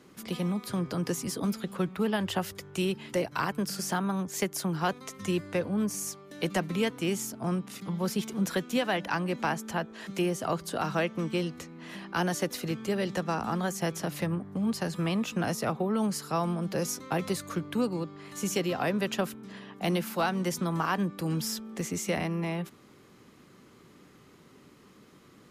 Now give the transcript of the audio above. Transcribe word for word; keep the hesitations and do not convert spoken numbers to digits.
Nutzung. Und das ist unsere Kulturlandschaft, die die Artenzusammensetzung hat, die bei uns etabliert ist und wo sich unsere Tierwelt angepasst hat, die es auch zu erhalten gilt. Einerseits für die Tierwelt, aber andererseits auch für uns als Menschen, als Erholungsraum und als altes Kulturgut. Es ist ja die Almwirtschaft eine Form des Nomadentums. Das ist ja eine